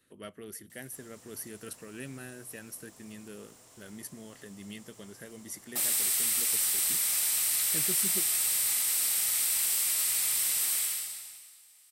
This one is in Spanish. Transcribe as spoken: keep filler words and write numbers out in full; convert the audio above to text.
va a producir cáncer, va a producir otros problemas, ya no estoy teniendo el mismo rendimiento cuando salgo en bicicleta, por ejemplo, cosas así. Entonces